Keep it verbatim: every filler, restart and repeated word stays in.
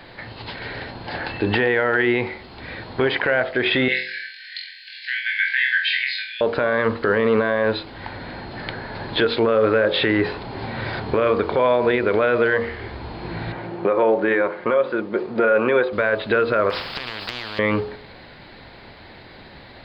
The J R E Bushcrafter sheet. All time for any knives. Just love that sheath. Love the quality, the leather, the whole deal. Notice the newest batch does have a ring.